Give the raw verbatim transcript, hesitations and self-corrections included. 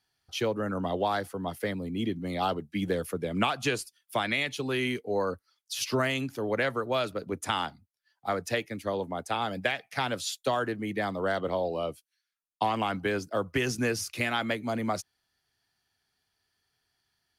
children or my wife or my family needed me, I would be there for them. Not just financially or strength or whatever it was, but with time. I would take control of my time. And that kind of started me down the rabbit hole of online business or business. Can I make money myself?